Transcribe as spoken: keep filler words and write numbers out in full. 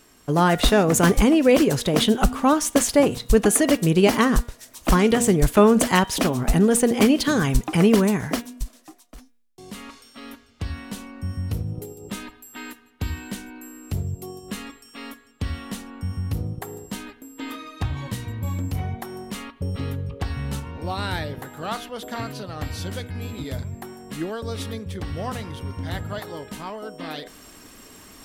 Live shows on any radio station across the state with the Civic Media app. Find us in your phone's app store and listen anytime, anywhere. Live across Wisconsin on Civic Media, you're listening to Mornings with Pat Kreitlow, powered by